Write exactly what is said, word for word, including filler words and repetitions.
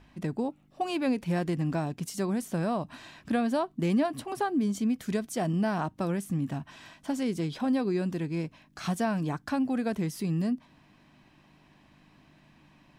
되고 홍위병이 돼야 되는가 이렇게 지적을 했어요. 그러면서 내년 총선 민심이 두렵지 않나 압박을 했습니다. 사실 이제 현역 의원들에게 가장 약한 고리가 될 수 있는